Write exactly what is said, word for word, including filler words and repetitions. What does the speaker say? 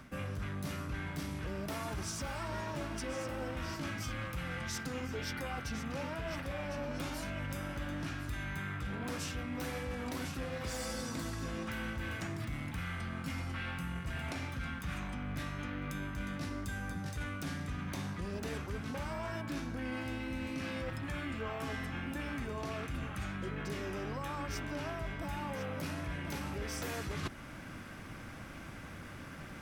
And all the scientists stood there scratching their heads, wishing they were dead. And it reminded me of New York, New York, the day they lost their power. They said the